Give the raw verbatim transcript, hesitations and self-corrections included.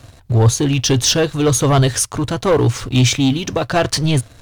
Głosy liczy trzech wylosowanych skrutatorów. Jeśli liczba kart nie